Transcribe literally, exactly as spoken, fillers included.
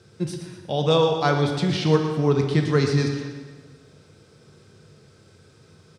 Although I was too short for the kids' races,